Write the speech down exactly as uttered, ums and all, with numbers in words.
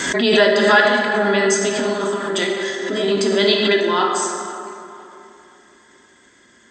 argue that divided governments become lethargic, leading to many gridlocks.